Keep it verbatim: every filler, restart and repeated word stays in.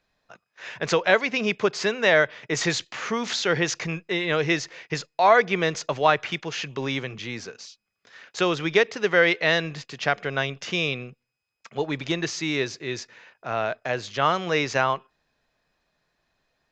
And so everything he puts in there is his proofs or his, you know, his, his arguments of why people should believe in Jesus. So as we get to the very end, to chapter nineteen, what we begin to see is, is uh, as John lays out